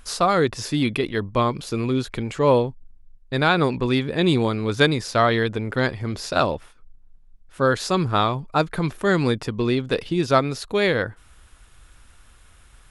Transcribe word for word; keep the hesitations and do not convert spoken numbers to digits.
sorry to see you get your bumps and lose control, and I don't believe anyone was any sorrier than Grant himself, for somehow I've come firmly to believe that he's on the square.